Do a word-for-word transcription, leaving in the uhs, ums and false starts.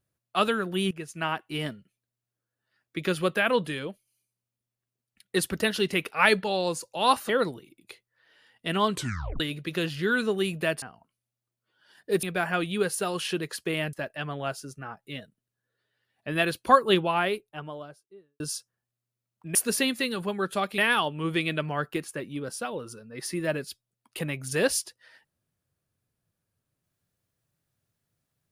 other league is not in. Because what that'll do is potentially take eyeballs off their league and onto your league because you're the league that's down. It's about how U S L should expand that M L S is not in. And that is partly why M L S is. It's the same thing of when we're talking now moving into markets that U S L is in. They see that it can exist.